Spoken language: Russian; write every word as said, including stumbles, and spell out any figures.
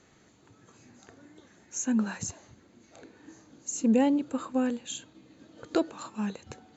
согласен себя не похвалишь кто похвалит